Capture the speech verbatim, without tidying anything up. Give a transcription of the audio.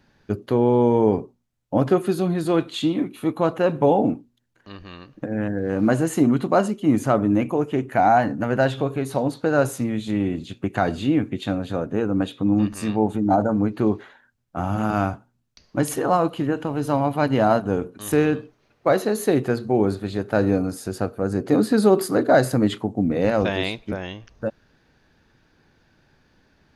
Eu tô. Ontem eu fiz um risotinho que ficou até bom. Uhum. É, mas assim, muito basiquinho, sabe? Nem coloquei carne. Na verdade, coloquei só uns pedacinhos de, de picadinho que tinha na geladeira, mas tipo, não Uhum. desenvolvi nada muito. Ah, mas sei lá, eu queria talvez dar uma variada. Uhum. Você, quais receitas boas vegetarianas você sabe fazer? Tem uns risotos legais também de cogumelo, desse Tem, tipo. tem.